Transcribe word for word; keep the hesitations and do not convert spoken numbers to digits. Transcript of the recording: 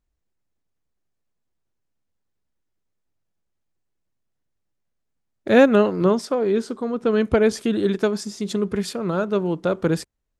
É, não, não só isso, como também parece que ele, ele tava se sentindo pressionado a voltar. Parece